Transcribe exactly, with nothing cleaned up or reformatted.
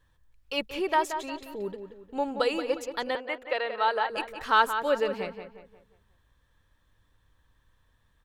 ਇੱਥੇ ਦਾ street food Mumbai ਵਿੱਚ ਅਨੰਦਿਤ ਕਰਨ ਵਾਲਾ ਇੱਕ ਖ਼ਾਸ ਭੋਜਨ ਹੈ।